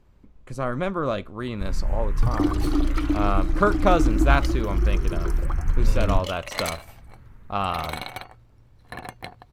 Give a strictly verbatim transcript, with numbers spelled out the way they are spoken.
because I remember like reading this all the time. Um, Kirk Cousins, that's who I'm thinking of, who said all that stuff. Um,